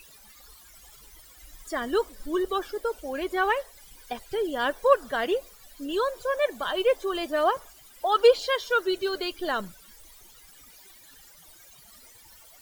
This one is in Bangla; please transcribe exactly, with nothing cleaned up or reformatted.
চালক ভুলবশত পড়ে যাওয়ায় একটা এয়ারপোর্ট গাড়ি নিয়ন্ত্রণের বাইরে চলে যাওয়ার অবিশ্বাস্য ভিডিও দেখলাম।